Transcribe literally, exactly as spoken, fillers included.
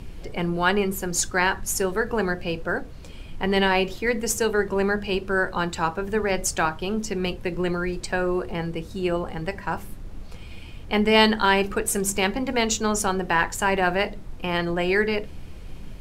and one in some scrap silver glimmer paper. And then I adhered the silver glimmer paper on top of the red stocking to make the glimmery toe and the heel and the cuff. And then I put some Stampin' Dimensionals on the back side of it and layered it.